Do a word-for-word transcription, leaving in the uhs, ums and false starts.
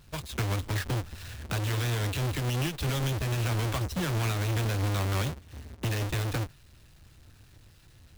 Ce rapprochement a duré quelques minutes. L'homme était déjà reparti avant l'arrivée de la gendarmerie. Il a été interpellé.